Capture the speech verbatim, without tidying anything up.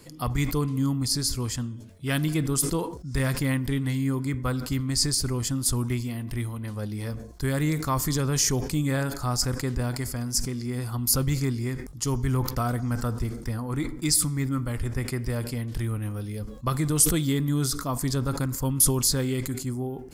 अभी तो new Mrs रोशन, यानी कि दोस्तों दया की एंट्री नहीं होगी बल्कि मिसेस रोशन सोढी की एंट्री होने वाली है। तो यार ये काफ़ी ज़्यादा शॉकिंग है, खास करके दया के फैंस के लिए, हम सभी के लिए जो भी लोग तारक मेहता देखते हैं और इस उम्मीद में बैठे थे कि दया की एंट्री होने वाली है। बाकी दोस्तों ये न्यूज़ काफ़ी ज़्यादा कंफर्म सोर्स से आई है क्योंकि वो